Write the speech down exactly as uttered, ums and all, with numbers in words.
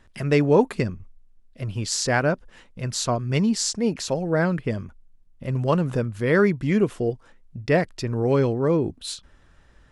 And they woke him. And he sat up and saw many snakes all round him, and one of them very beautiful, decked in royal robes.